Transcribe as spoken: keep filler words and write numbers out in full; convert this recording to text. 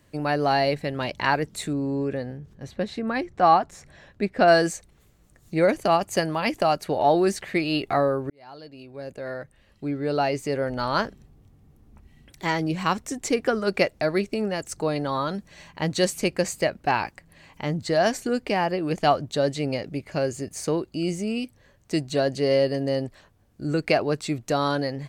my life and my attitude and especially my thoughts, because your thoughts and my thoughts will always create our reality, whether we realize it or not. And you have to take a look at everything that's going on and just take a step back and just look at it without judging it, because it's so easy to judge it and then look at what you've done and